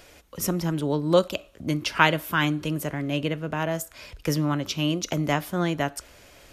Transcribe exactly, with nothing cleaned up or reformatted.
sometimes we'll look at and try to find things that are negative about us because we want to change. And definitely that's